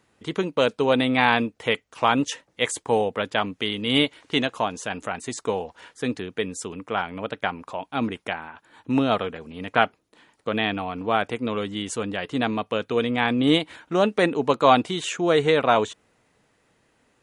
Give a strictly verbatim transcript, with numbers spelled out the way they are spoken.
ที่เพิ่งเปิดตัวในงาน TechCrunch Expo ประจำปีนี้ที่นครซานฟรานซิสโกซึ่งถือเป็นศูนย์กลางนวัตกรรมของอเมริกาเมื่อเร็วๆนี้นะครับก็แน่นอนว่าเทคโนโลยีส่วนใหญ่ที่นำมาเปิดตัวในงานนี้ล้วนเป็นอุปกรณ์ที่ช่วยให้เรา